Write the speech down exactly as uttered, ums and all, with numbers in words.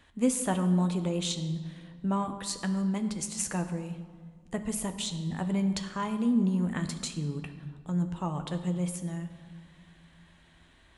This subtle modulation marked a momentous discovery, the perception of an entirely new attitude on the part of her listener.